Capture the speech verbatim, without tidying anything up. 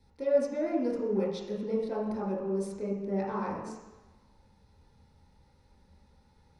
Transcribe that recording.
There is very little which, if left uncovered, will escape their eyes.